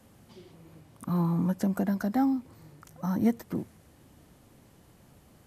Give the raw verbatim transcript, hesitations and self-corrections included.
Uh, macam kadang-kadang uh, ya tu